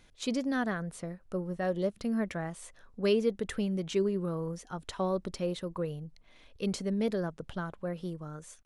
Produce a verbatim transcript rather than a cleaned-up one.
She did not answer, but without lifting her dress, waded between the dewy rows of tall potato green into the middle of the plot where he was.